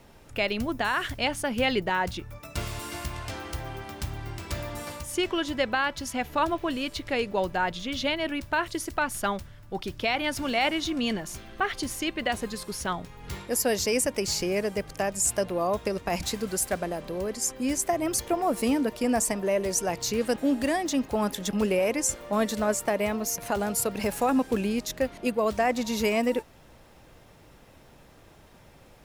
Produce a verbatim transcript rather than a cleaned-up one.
querem mudar essa realidade. Ciclo de debates, reforma política, igualdade de gênero e participação. O que querem as mulheres de Minas? Participe dessa discussão. Eu sou a Geisa Teixeira, deputada estadual pelo Partido dos Trabalhadores, e estaremos promovendo aqui na Assembleia Legislativa um grande encontro de mulheres, onde nós estaremos falando sobre reforma política, igualdade de gênero